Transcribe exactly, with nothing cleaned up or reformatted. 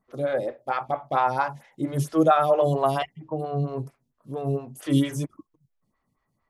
Pra é pá, pá, pá, e mistura aula online com com físico.